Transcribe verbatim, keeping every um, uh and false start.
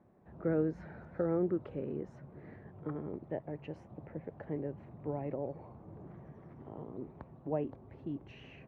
grows her own bouquets um, that are just the perfect kind of bridal um, white peach